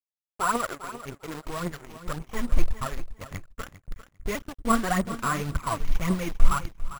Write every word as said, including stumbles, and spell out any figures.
flower arranging in embroidery from handmade pottery techniques. This is one that I've been eyeing called Handmade Pottery.